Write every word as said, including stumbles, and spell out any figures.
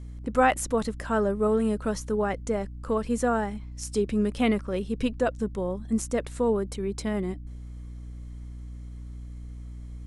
The bright spot of colour rolling across the white deck caught his eye. Stooping mechanically, he picked up the ball and stepped forward to return it.